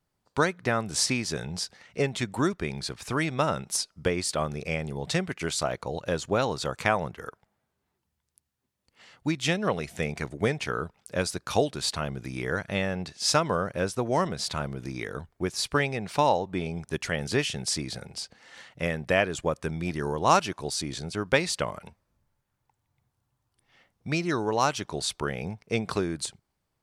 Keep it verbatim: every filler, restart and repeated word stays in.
Break down the seasons into groupings of three months based on the annual temperature cycle as well as our calendar. We generally think of winter as the coldest time of the year and summer as the warmest time of the year, with spring and fall being the transition seasons, and that is what the meteorological seasons are based on. Meteorological spring includes